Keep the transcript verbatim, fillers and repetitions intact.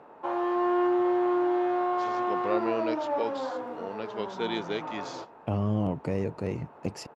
No sé si comprarme un Xbox, un Xbox Series X. Ah, ok, ok. Excelente.